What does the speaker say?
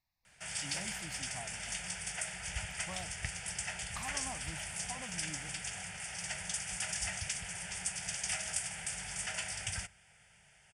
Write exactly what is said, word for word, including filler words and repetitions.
the A C C title. But I don't know. There's part of me that